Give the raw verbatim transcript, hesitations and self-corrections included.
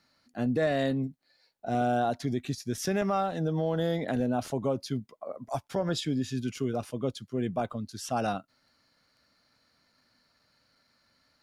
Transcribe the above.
And then uh, I took the kids to the cinema in the morning, and then I forgot to, I promise you this is the truth, I forgot to put it back onto Salah.